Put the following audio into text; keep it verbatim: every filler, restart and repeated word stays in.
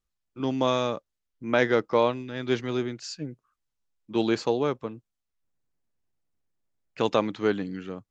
numa MegaCon em dois mil e vinte e cinco do Lethal Weapon. Que ele está muito velhinho já.